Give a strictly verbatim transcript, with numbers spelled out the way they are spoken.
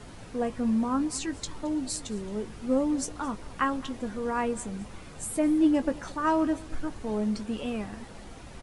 Like a monster toadstool, it rose up out of the horizon, sending up a cloud of purple into the air.